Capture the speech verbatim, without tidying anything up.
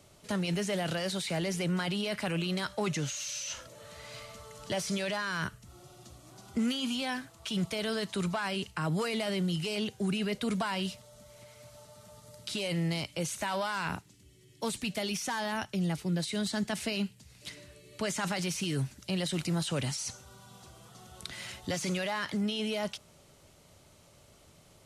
También desde las redes sociales de María Carolina Hoyos. La señora Nidia Quintero de Turbay, abuela de Miguel Uribe Turbay, quien estaba hospitalizada en la Fundación Santa Fe, pues ha fallecido en las últimas horas. La señora Nidia